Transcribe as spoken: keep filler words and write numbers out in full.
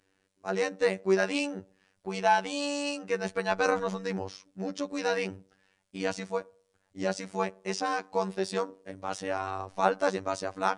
Valiente, cuidadín, cuidadín, que en Despeñaperros nos hundimos. Mucho cuidadín. Y así fue. Y así fue. Esa concesión, en base a faltas y en base a flag,